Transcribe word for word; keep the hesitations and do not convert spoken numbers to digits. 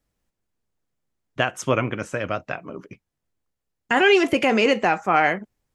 That's what I'm going to say about that movie. I don't even think I made it that far.